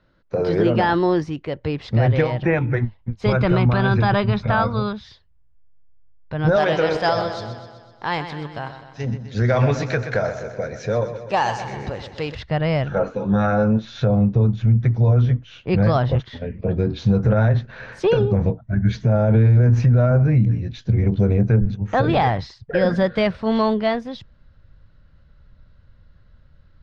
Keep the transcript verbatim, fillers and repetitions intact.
Estás a ver ou Desliga a não? música para ir buscar a Naquele erva. tempo em que Sei também para não estar a gastar a luz. Para não Não, estar a entra no gastar a luz. carro. Ah, entra no carro. Sim, desligar a música de casa, claro, isso é óbvio. Casa, depois, para ir buscar a Os erva. cartomanos são todos muito ecológicos, né? Ecológicos. Gostam de produtos naturais, portanto não Sim. vão a gastar eletricidade e a destruir o planeta desnecessariamente. Aliás, eles até fumam ganzas